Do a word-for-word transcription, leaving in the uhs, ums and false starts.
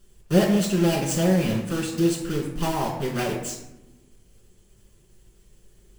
Let Mister Nagasarian first disprove Paul, he writes.